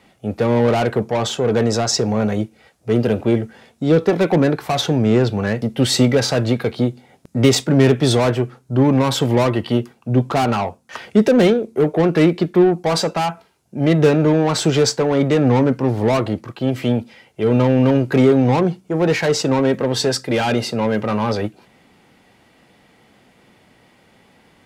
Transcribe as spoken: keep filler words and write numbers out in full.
Então é um horário que eu posso organizar a semana aí, bem tranquilo. E eu te recomendo que faça o mesmo, né? Que tu siga essa dica aqui desse primeiro episódio do nosso vlog aqui do canal. E também eu conto aí que tu possa estar tá me dando uma sugestão aí de nome pro vlog, porque enfim, eu não, não criei um nome, eu vou deixar esse nome aí para vocês criarem esse nome para nós aí.